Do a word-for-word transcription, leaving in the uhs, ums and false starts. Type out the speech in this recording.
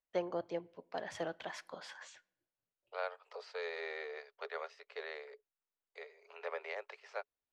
tengo tiempo para hacer otras cosas. Claro, entonces podríamos decir que eres, eh, independiente, quizás.